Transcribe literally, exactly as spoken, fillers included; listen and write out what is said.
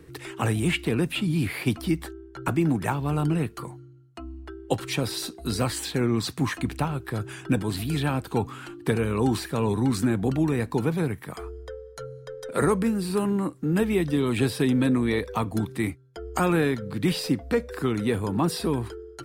ale ještě lepší ji chytit, aby mu dávala mléko. Občas zastřelil z pušky ptáka nebo zvířátko, které louskalo různé bobule jako veverka. Robinson nevěděl, že se jmenuje Agouti, ale když si pekl jeho maso,